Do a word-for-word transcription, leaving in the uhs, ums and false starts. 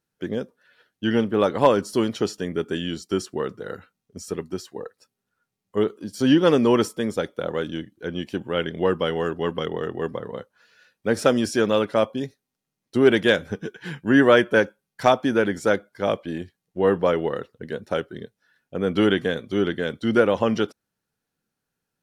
it, you're going to be like, oh, it's so interesting that they use this word there instead of this word. Or, so you're going to notice things like that, right? You and you keep writing word by word, word by word, word by word. Next time you see another copy, do it again. Rewrite that, copy that exact copy, word by word, again, typing it. And then do it again, do it again. Do that a hundred times.